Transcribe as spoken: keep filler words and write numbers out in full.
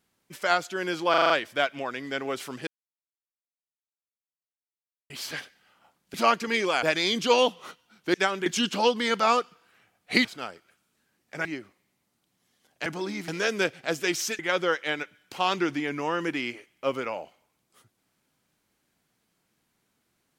faster in his life that morning than it was from his. He said, talk to me last. That angel that, down, that you told me about, he's night. And I you. And I believe. And then the, as they sit together and ponder the enormity of it all,